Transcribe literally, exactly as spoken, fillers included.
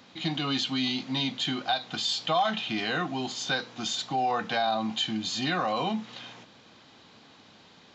What we can do is we need to, at the start here, we'll set the score down to zero.